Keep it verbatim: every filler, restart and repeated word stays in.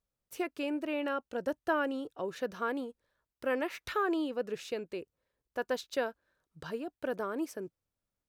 स्वास्थ्यकेन्द्रेण प्रदत्तानि औषधानि प्रणष्टानि इव दृश्यन्ते, ततश्च भयप्रदानि सन्ति।